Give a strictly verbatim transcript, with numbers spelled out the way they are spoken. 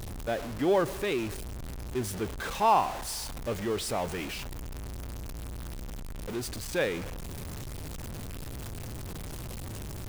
that your faith is the cause of your salvation. That is to say,